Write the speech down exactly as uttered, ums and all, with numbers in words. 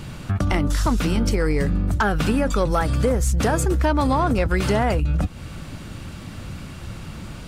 and comfy interior. A vehicle like this doesn't come along every day.